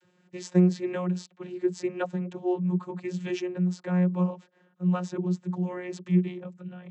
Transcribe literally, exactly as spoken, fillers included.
These things he noticed, but he could see nothing to hold Mukoki's vision in the sky above, unless it was the glorious beauty of the night.